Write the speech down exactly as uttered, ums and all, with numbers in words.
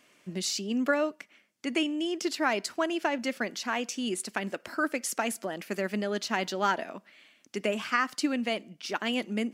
machine broke? Did they need to try twenty-five different chai teas to find the perfect spice blend for their vanilla chai gelato? Did they have to invent giant mint